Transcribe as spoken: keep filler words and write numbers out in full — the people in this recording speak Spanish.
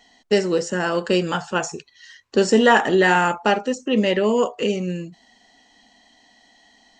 Deshuesada, ok, más fácil. Entonces la, la partes primero en,